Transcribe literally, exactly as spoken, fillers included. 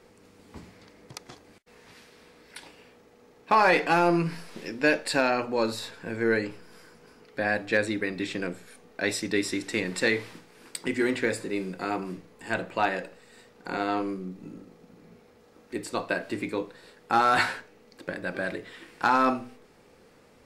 Hi, um, that uh, was a very bad jazzy rendition of A C D C's T N T. If you're interested in um, how to play it, um, it's not that difficult. Uh, it's bad that badly. Um,